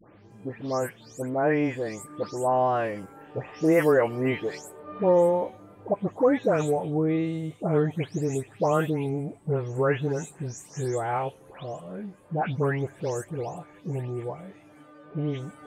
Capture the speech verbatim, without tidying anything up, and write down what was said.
this most amazing, sublime, ethereal music? Well, I suppose that what we are interested in is finding the resonances to our time that bring the story to life in a new way. You